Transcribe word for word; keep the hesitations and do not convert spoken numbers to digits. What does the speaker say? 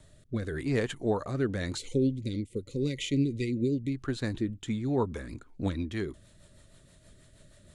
Whether it or other banks hold them for collection, they will be presented to your bank when due.